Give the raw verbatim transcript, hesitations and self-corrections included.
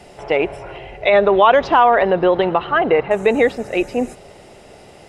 States, and the water tower and the building behind it have been here since eighteen